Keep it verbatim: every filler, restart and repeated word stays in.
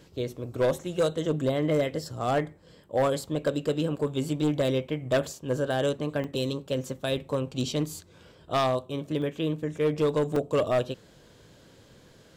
कि इसमें ग्रॉसली क्या होता है, जो ग्लैंड है दैट इज हार्ड, और इसमें कभी कभी हमको विजिबल डायलेटेड डक्ट्स नजर आ रहे होते हैं कंटेनिंग कैल्सिफाइड कॉन्क्रीशंस, इन्फ्लेमेटरी इन्फिल्ट्रेट जो होगा वो